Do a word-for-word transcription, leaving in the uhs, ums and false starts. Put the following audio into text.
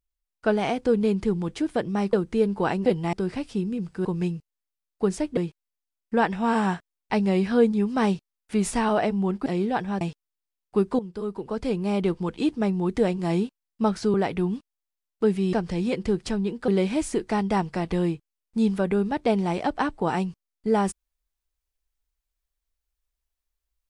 Có lẽ tôi nên thử một chút vận may đầu tiên của anh quyển này. Tôi khách khí mỉm cười của mình. Cuốn sách đời. Loạn hoa à? Anh ấy hơi nhíu mày. Vì sao em muốn quyển ấy loạn hoa này? Cuối cùng tôi cũng có thể nghe được một ít manh mối từ anh ấy, mặc dù lại đúng. Bởi vì cảm thấy hiện thực trong những câu lấy hết sự can đảm cả đời, nhìn vào đôi mắt đen láy ấp áp của anh, là